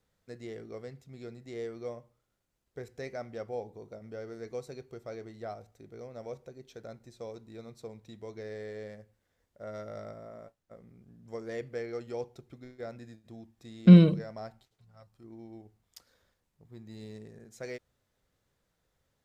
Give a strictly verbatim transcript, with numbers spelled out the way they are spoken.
di euro, venti milioni di euro, per te cambia poco, cambia le cose che puoi fare per gli altri, però una volta che c'è tanti soldi, io non sono un tipo che eh, ehm, vorrebbe lo yacht più grandi di tutti, Mm. oppure la macchina più... Quindi sarei